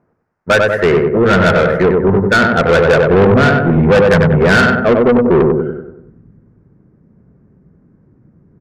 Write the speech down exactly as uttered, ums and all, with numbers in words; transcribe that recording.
Vaig fer una narració curta a rajaploma i li vaig enviar al concurs.